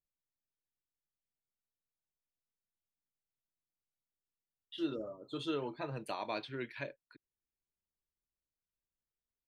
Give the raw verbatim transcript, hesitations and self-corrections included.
是的，就是我看的很杂吧，就是开